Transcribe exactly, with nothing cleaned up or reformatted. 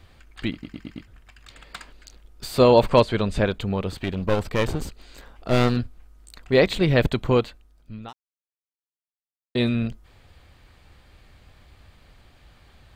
B. So of course we don't set it to motor speed in both cases. Um, we actually have to put in